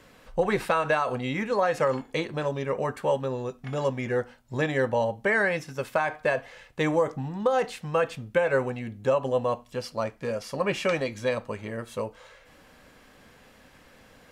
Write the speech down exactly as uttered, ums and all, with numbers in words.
What we found out when you utilize our eight millimeter or twelve millimeter linear ball bearings is the fact that they work much, much better when you double them up just like this. So let me show you an example here. So